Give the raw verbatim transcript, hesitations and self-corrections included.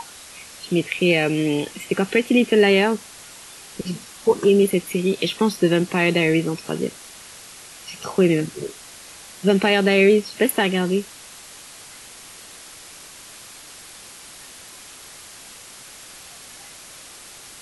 Je mettrais, euh, c'était quoi, Pretty Little Liars. J'ai trop aimé cette série et je pense The Vampire Diaries en troisième. J'ai trop aimé. Vampire Diaries, je sais pas si t'as regardé.